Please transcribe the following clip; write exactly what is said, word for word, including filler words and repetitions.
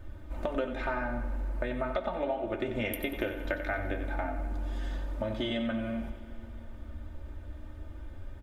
ต้องเดินทางไปมาก็ต้องระวังอุบัติเหตุที่เกิดจากการเดินทางบางทีมัน